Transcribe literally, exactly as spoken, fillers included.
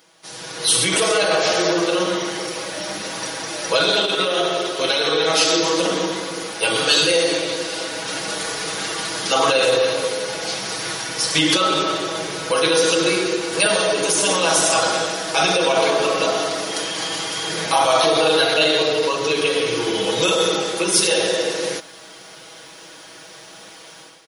సుదీర్ఘమైన రాష్ట్రీయపడుతున్నాం, వల్లంగా നഗരത്തിൽ രാഷ്ട്രീയപ്പെടുത്തണം. M L A നമ്മുടെ സ്പീക്കർ, പൊളിറ്റിക്കൽ സെക്രട്ടറി, ഇങ്ങനെ വ്യത്യസ്തമായ സ്ഥാനം അതിന്റെ പാഠ്യപത്രമുണ്ട്. ആ പാഠ്യപത്രം രണ്ടായി പുറത്തു വയ്ക്കാൻ ഒന്ന് തീർച്ചയായും